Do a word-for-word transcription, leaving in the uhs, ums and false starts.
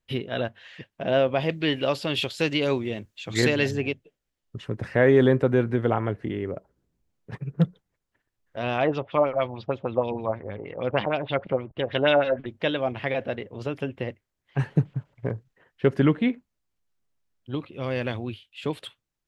انا انا بحب اصلا الشخصيه دي قوي، يعني شخصيه لذيذه جدا. جدا. مش متخيل انت دير ديفل عمل فيه ايه بقى. انا عايز اتفرج على المسلسل ده والله، يعني ما تحرقش اكتر من كده، خلينا نتكلم عن حاجه تانية، مسلسل تاني. شفت لوكي؟ لوكي، اه يا لهوي شفته.